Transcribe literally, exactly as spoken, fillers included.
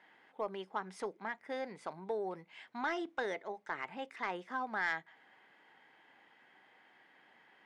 ครัวมีความสุขมากขึ้นสมบูรณ์ไม่เปิดโอกาสให้ใครเข้ามา